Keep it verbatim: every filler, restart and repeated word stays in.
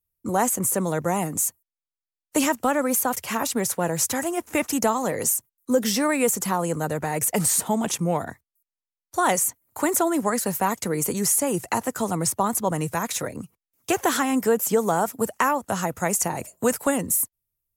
less than similar brands. They have buttery soft cashmere sweaters starting at fifty dollars, luxurious Italian leather bags, and so much more. Plus, Quince only works with factories that use safe, ethical, and responsible manufacturing. Get the high-end goods you'll love without the high price tag with Quince.